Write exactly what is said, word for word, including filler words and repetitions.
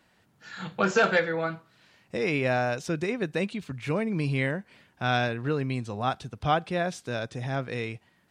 What's up, everyone? Hey, uh, so David, thank you for joining me here. Uh, it really means a lot to the podcast uh, to have a